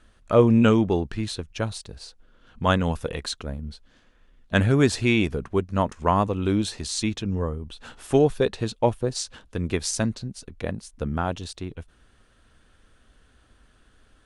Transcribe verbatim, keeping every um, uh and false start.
"O noble piece of justice," mine author exclaims, "and who is he that would not rather lose his seat and robes, forfeit his office, than give sentence against the majesty of